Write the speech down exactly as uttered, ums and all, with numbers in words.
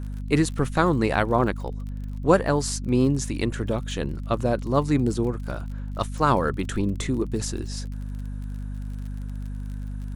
It is profoundly ironical. What else means the introduction of that lovely mazurka, a flower between two abysses?